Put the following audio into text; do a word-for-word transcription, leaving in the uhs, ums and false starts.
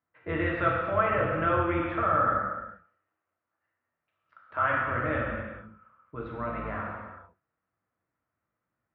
It is a point of no return. Time for him was running out.